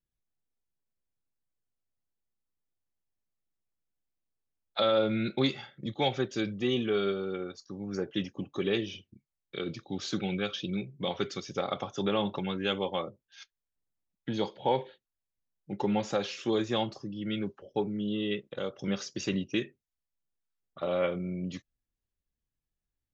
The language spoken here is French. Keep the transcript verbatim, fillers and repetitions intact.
Euh, oui, du coup, en fait, dès le, ce que vous vous appelez du coup le collège, euh, du coup secondaire chez nous, bah en fait, c'est à, à partir de là, on commence déjà à avoir euh, plusieurs profs. On commence à choisir entre guillemets nos premiers euh, premières spécialités. Euh, du